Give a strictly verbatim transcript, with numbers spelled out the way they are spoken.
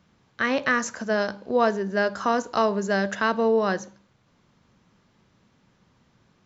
I asked what the cause of the trouble was.